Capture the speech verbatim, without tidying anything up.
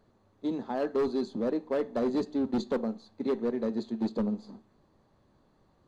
in higher doses very quite digestive disturbance, create very digestive disturbance.